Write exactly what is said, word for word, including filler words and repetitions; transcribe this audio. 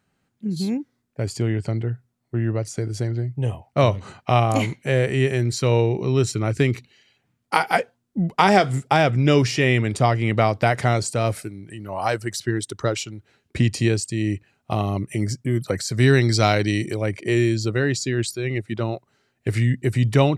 Mm-hmm. Did I steal your thunder? Were you about to say the same thing? No. Oh, um, and so listen, I think I, I I have I have no shame in talking about that kind of stuff, and you know I've experienced depression, P T S D, um, like severe anxiety. Like it is a very serious thing. If you don't if you if you don't